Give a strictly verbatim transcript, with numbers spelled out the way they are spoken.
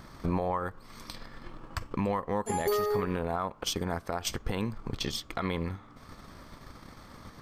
more more more connections coming in and out, so you're gonna have faster ping, which is, I mean,